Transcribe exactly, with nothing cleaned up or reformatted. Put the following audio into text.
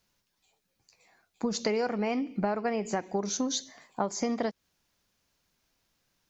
Posteriorment va organitzar cursos al Centre